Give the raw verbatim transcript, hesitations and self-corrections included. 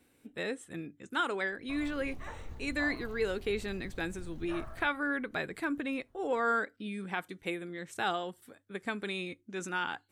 this and is not aware, usually either your relocation expenses will be covered by the company or you have to pay them yourself. The company does not